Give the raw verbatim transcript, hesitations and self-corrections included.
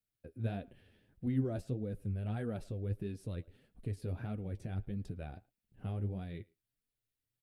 that we wrestle with and that I wrestle with is like, okay, so how do I tap into that? How do I